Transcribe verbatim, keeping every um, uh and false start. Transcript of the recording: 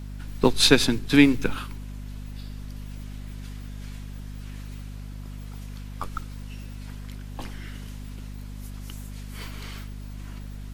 tot zesentwintig.